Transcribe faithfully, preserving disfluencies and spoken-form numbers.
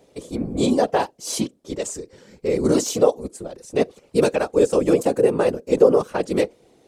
新潟漆器です。えー、漆の器ですね。今からおよそよんひゃくねんまえの江戸の初め、